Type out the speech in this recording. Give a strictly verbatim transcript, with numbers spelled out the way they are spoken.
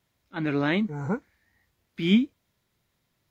underline uh-huh. P